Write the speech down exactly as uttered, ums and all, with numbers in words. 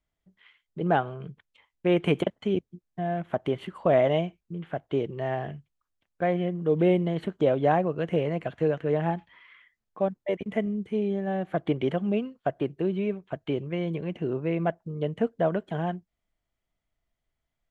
Bên mảng về thể chất thì à, phát triển sức khỏe này, mình phát triển à, cái độ bền này, sức dẻo dai của cơ thể này, các thứ các thứ chẳng hạn. Còn về tinh thần thì là phát triển trí thông minh, phát triển tư duy, phát triển về những cái thứ về mặt nhận thức đạo đức chẳng hạn.